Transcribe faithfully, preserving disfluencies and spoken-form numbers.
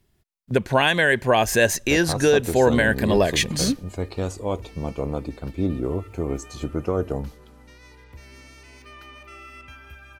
The primary process is good for American elections. Verkehrsort Madonna di Campiglio touristische Bedeutung.